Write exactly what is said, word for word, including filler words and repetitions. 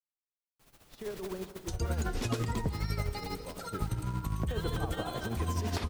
Share the wings with your friends. Head to Popeyes and get six